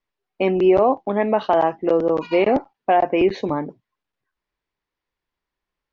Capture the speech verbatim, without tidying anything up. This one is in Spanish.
Envió una embajada a Clodoveo para pedir su mano.